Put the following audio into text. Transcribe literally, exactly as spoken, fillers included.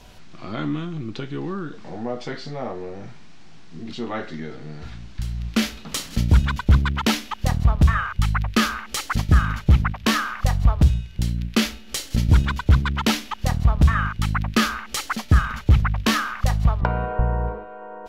All right, man. I'm gonna take your word. I'm about texting out, man. Get your life together, man.